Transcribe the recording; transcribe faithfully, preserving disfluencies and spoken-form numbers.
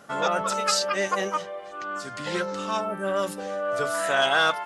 audition to be a part of the Fab